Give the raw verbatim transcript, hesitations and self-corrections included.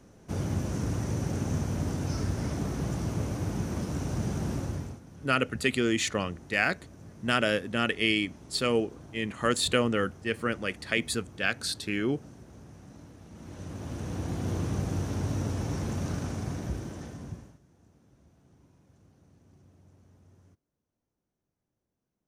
Not a particularly strong deck. Not a, not a, so in Hearthstone, there are different, like, types of decks, too.